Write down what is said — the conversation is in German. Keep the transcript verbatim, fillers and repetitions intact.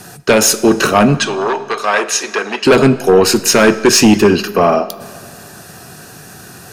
dass Otranto bereits in der mittleren Bronzezeit besiedelt war.